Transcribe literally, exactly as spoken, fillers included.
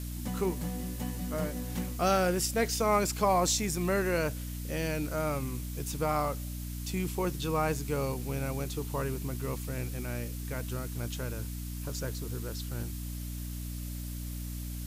Cool. All right. Uh, this next song is called She's a Murderer, and um, it's about two fourth of Julys ago when I went to a party with my girlfriend and I got drunk and I tried to have sex with her best friend.